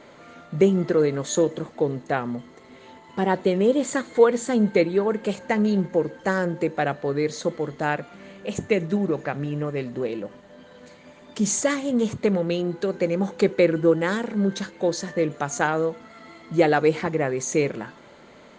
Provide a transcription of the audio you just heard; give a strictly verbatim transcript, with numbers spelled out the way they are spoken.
dentro de nosotros contamos para tener esa fuerza interior que es tan importante para poder soportar este duro camino del duelo. Quizás en este momento tenemos que perdonar muchas cosas del pasado y a la vez agradecerlas,